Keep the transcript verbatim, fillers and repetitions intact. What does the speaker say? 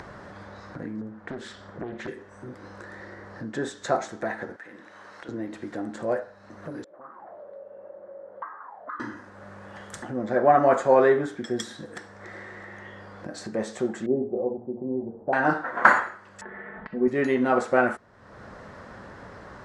you just reach it and just touch the back of the pin. Doesn't need to be done tight at this point. I'm going to take one of my tie levers because that's the best tool to use, but obviously you can use a spanner. And we do need another spanner.